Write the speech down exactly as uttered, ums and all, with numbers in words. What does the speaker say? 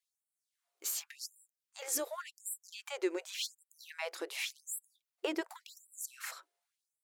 Si possible, ils auront la possibilité de modifier le diamètre du filet et de combiner les offres.